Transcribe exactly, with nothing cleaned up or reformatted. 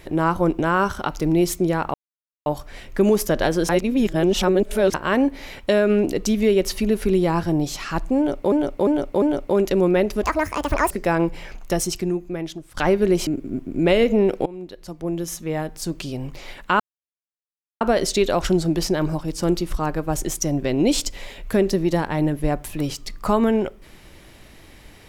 nach und nach ab dem nächsten Jahr auch auch gemustert. Also es sind die Viren stammen an, ähm, die wir jetzt viele, viele Jahre nicht hatten. Und, und, und, und im Moment wird auch noch davon ausgegangen, dass sich genug Menschen freiwillig melden, um zur Bundeswehr zu gehen. Aber Aber es steht auch schon so ein bisschen am Horizont die Frage, was ist denn, wenn nicht? Könnte wieder eine Wehrpflicht kommen?